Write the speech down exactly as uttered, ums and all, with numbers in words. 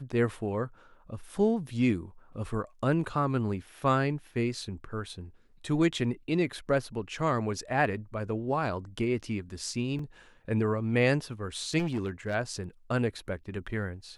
therefore, a full view of her uncommonly fine face and person, to which an inexpressible charm was added by the wild gaiety of the scene and the romance of her singular dress and unexpected appearance.